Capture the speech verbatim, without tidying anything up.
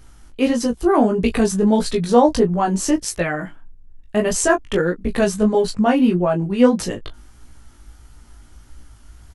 It is a throne because the most exalted one sits there, and a scepter because the most mighty one wields it.